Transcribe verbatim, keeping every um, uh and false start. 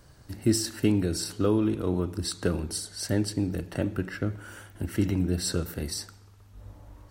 his fingers slowly over the stones, sensing their temperature and feeling their surface.